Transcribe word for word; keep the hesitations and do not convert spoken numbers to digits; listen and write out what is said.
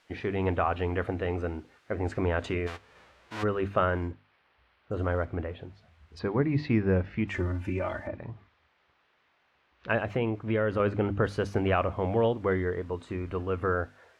You're shooting and dodging different things, and everything's coming at you. Really fun. Those are my recommendations. So where do you see the future of V R heading? I, I think V R is always going to persist in the out-of-home world, where you're able to deliver